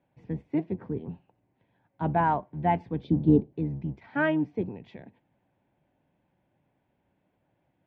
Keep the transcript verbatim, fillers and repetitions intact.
specifically about That's What You Get is the time signature.